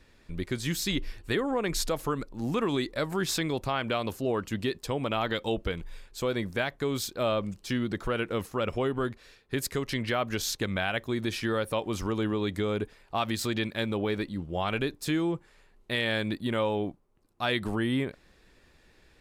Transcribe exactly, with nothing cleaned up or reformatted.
Because you see, they were running stuff for him literally every single time down the floor to get Tominaga open. So I think that goes um, to the credit of Fred Hoiberg. His coaching job just schematically this year I thought was really, really good. Obviously didn't end the way that you wanted it to. And, you know, I agree.